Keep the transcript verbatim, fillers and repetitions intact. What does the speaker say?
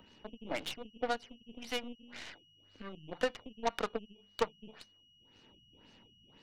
menšího budovacího řízení. Opět, proto to